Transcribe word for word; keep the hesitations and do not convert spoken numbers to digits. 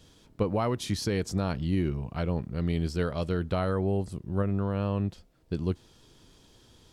But why would she say it's not you? I don't, I mean, is there other dire wolves running around that look?